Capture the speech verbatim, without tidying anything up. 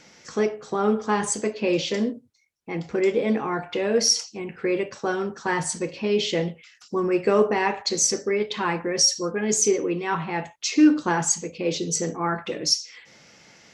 click Clone Classification and put it in Arctos and create a clone classification. When we go back to Cypria tigris, we're going to see that we now have two classifications in Arctos.